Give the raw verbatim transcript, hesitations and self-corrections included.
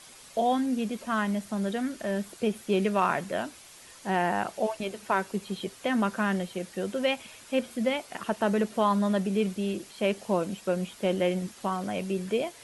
on yedi tane sanırım e, spesiyeli vardı. Ee, on yedi farklı çeşitte makarna şey yapıyordu ve hepsi de hatta böyle puanlanabilir bir şey koymuş, böyle müşterilerin puanlayabildiği.